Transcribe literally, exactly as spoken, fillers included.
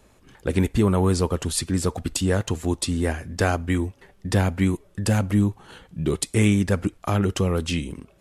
Lakini pia unaweza ukatusikiliza kupitia tovuti ya double-u double-u double-u dot a w r dot org.